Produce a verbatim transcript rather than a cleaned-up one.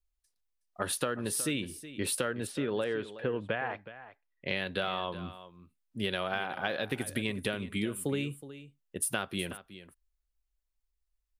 are starting to see. You're starting to see the layers peeled back. And, um, you know, I, I think it's being done beautifully. It's not being